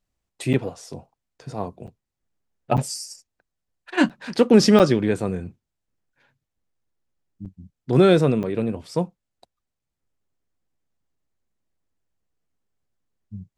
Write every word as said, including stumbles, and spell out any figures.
뒤에 받았어. 퇴사하고. 아, 조금 심하지 우리 회사는. 음. 너네 회사는 막 이런 일 없어? 음.